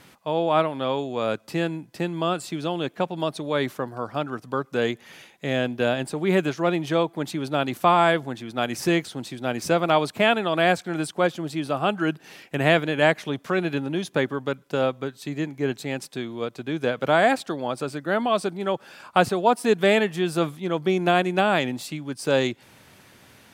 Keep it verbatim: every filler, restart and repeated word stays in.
oh, I don't know, uh, ten, ten months. She was only a couple months away from her hundredth birthday. And uh, and so we had this running joke when she was ninety-five, when she was ninety-six, when she was ninety-seven. I was counting on asking her this question when she was one hundred and having it actually printed in the newspaper, but uh, but she didn't get a chance to uh, to do that. But I asked her once, I said, Grandma, I said, you know, I said, what's the advantages of, you know, being ninety-nine? And she would say,